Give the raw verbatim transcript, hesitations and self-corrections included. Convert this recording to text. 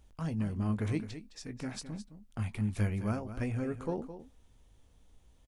"I know Marguerite," said Gaston. "I can very well pay her a call."